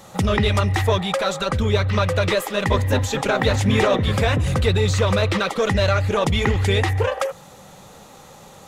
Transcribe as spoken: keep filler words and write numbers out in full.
No nie mam trwogi, każda tu jak Magda Gessler, bo chce przyprawiać mi rogi, he? Kiedy ziomek na kornerach robi ruchy